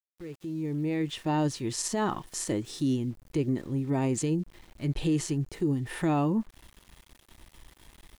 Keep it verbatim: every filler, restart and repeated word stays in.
"Breaking your marriage vows yourself," said he, indignantly rising and pacing to and fro.